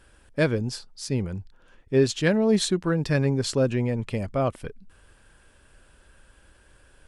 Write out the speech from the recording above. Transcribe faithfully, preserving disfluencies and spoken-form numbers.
Evans, seaman, is generally superintending the sledging and camp outfit.